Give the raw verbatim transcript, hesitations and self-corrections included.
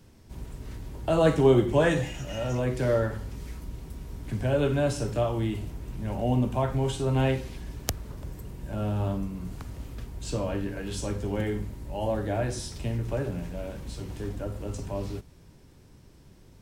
I liked the way we played. I liked our competitiveness. I thought we, you know, owned the puck most of the night. Um, so I, I just liked the way all our guys came to play tonight. Uh, so take that, that's a positive.